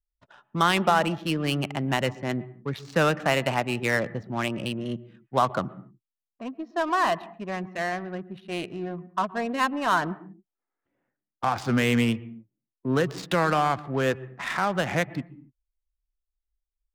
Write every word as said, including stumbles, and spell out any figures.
Mind, body healing, and medicine. We're so excited to have you here this morning, Amy. Welcome. Thank you so much, Peter and Sarah. I really appreciate you offering to have me on. Awesome, Amy. Let's start off with how the heck did